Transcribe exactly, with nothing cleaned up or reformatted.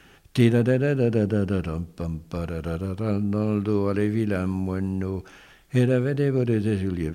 Arnoldo alle Villam Bueno, et avait des